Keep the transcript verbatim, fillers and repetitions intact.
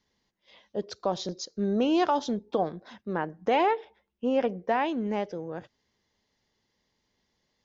It kostet mear as in ton, mar dêr hear ik dy net oer.